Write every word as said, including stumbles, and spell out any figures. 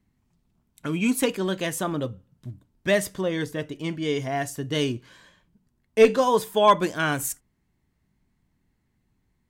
And when you take a look at some of the best players that the N B A has today, it goes far beyond